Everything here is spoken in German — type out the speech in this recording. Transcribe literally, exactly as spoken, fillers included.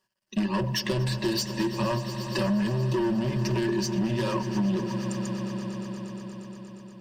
Die Hauptstadt des Departamento Mitre ist Villa Julio.